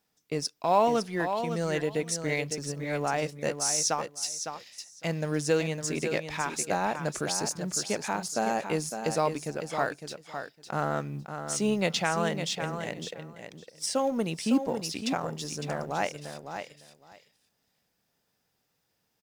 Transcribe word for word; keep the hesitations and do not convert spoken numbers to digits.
is all is of your all accumulated, of your experiences, experiences in your life in your that, life sucked, that sucked, and the resiliency and the to get past to get that, and the persistence that, and the to get past that, get is, is all because is of heart. Because of heart. Um, um, seeing a challenge, seeing a challenge and, and, and, and so many people so many see people challenges, see in, challenges their in their life.